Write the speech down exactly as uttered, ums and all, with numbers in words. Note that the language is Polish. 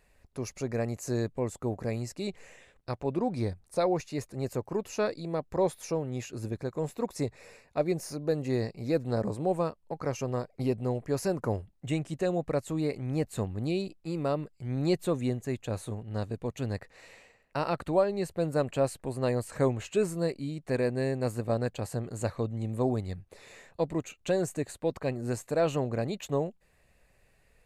tuż przy granicy polsko-ukraińskiej, a po drugie, całość jest nieco krótsza i ma prostszą niż zwykle konstrukcję, a więc będzie jedna rozmowa okraszona jedną piosenką. Dzięki temu pracuję nieco mniej i mam nieco więcej czasu na wypoczynek. A aktualnie spędzam czas poznając Chełmszczyznę i tereny nazywane czasem zachodnim Wołyniem. Oprócz częstych spotkań ze Strażą Graniczną,